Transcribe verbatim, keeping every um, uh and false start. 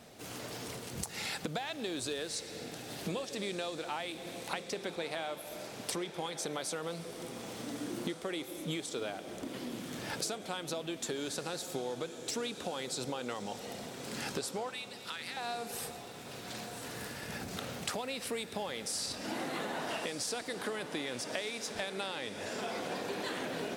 The bad news is, most of you know that I, I typically have three points in my sermon. You're pretty used to that. Sometimes I'll do two, sometimes four, but three points is my normal. This morning I have twenty-three points in Second Corinthians eight and nine.